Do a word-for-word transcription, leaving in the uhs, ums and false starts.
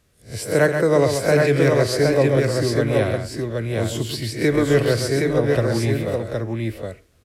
Es tracta de l'estatge més recent del Pennsylvanià, el subsistema més recent del Carbonífer.